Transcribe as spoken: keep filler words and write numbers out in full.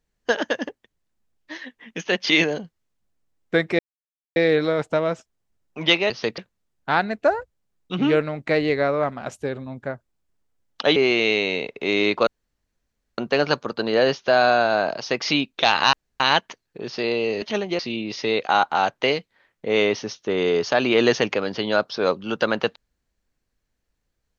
Está chido. ¿Tú en qué eh, lo estabas? Llegué a seca. Ah, ¿neta? Ujú. Yo nunca he llegado a Master, nunca. Ahí, eh, eh, cuando tengas la oportunidad está Sexy Cat, ese Challenger, y C A A T, es este Sally, él es el que me enseñó abs- absolutamente